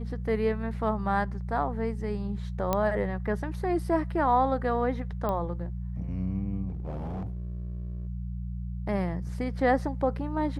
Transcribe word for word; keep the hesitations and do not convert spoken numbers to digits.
eu teria me formado talvez aí em história, né? Porque eu sempre sonhei ser arqueóloga ou egiptóloga. Hum, bom. É, se tivesse um pouquinho mais de